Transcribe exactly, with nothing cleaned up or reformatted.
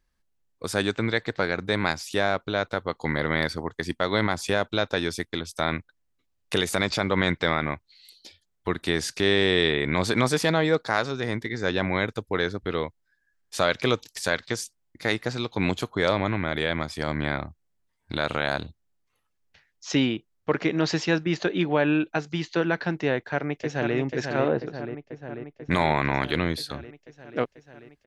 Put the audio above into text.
O sea, yo tendría que pagar demasiada plata para comerme eso, porque si pago demasiada plata, yo sé que lo están, que le están echando mente, mano. Porque es que no sé, no sé si han habido casos de gente que se haya muerto por eso, pero saber que lo, saber que, es, que hay que hacerlo con mucho cuidado, mano, me daría demasiado miedo. La real. Sí, porque no sé si has visto, igual has visto la cantidad de carne que sale de un pescado de esos. No, no, yo no he visto.